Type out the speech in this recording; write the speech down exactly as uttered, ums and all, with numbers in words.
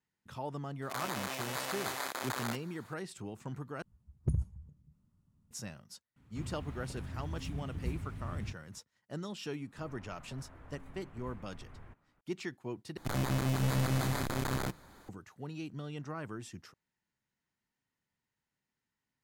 Call them on your auto insurance, too, with the Name Your Price tool from Progressive. Sounds. You tell Progressive how much you want to pay for car insurance, and they'll show you coverage options that fit your budget. Get your quote today. Over twenty-eight million drivers who try